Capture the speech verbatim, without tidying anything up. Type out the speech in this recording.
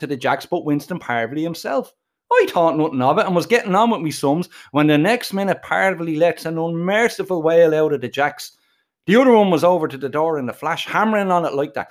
to the Jacks but Winston Parvely himself. I thought nothing of it and was getting on with me sums when the next minute Parvely lets an unmerciful wail out of the Jacks. The other one was over to the door in a flash, hammering on it like that.